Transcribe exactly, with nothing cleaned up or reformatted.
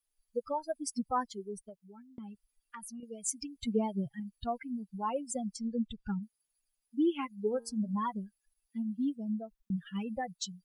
The cause of his departure was that one night, as we were sitting together and talking of wives and children to come, we had words on the matter, and we went off in high dudgeon.